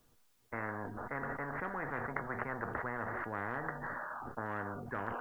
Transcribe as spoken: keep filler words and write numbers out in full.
And, and in some ways, I think if we can to plant a flag on Dawson